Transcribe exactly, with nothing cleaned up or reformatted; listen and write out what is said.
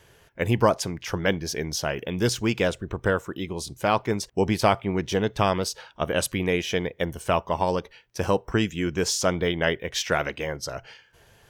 and he brought some tremendous insight. And this week, as we prepare for Eagles and Falcons, we'll be talking with Jenna Thomas of S B Nation and the Falcoholic to help preview this Sunday night extravaganza.